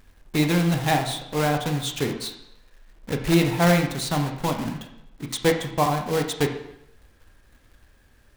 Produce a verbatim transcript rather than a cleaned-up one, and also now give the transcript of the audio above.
either in the house or out in the streets, appeared hurrying to some appointment, expected by or expected